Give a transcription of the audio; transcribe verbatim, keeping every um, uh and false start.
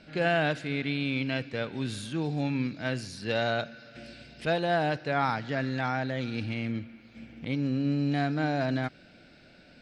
الكافرين تؤزهم أزا فلا تعجل عليهم إنما نعلم